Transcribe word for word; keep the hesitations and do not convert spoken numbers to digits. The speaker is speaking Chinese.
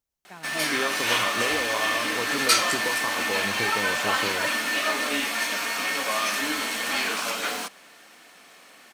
那你有什么好？没有啊，我就没去过法国，你可以跟我说说。